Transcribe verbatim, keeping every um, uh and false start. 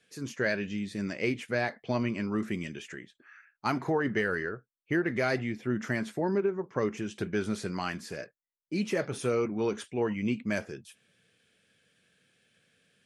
and strategies in the H V A C, plumbing, and roofing industries. I'm Corey Barrier, here to guide you through transformative approaches to business and mindset. Each episode will explore unique methods,